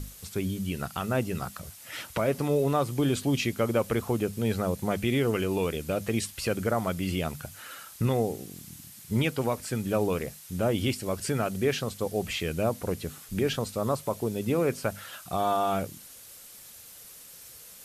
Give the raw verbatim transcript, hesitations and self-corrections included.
едино, она одинаковая. Поэтому у нас были случаи, когда приходят, ну не знаю, вот мы оперировали лори, да, триста пятьдесят грамм обезьянка. Ну, нету вакцин для лори, да, есть вакцина от бешенства общая, да, против бешенства, она спокойно делается. А